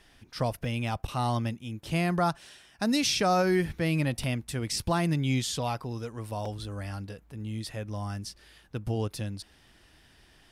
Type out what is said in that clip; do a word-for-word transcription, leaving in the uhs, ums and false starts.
Trough being our parliament in Canberra, and this show being an attempt to explain the news cycle that revolves around it, the news headlines, the bulletins.